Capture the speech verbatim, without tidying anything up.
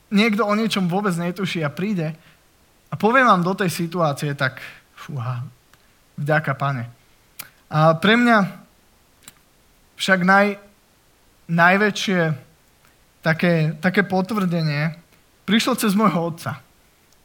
niekto o niečom vôbec netuší a príde a poviem vám do tej situácie, tak fúha, vďaka Pane. A pre mňa však naj, najväčšie také, také potvrdenie prišlo cez môjho otca.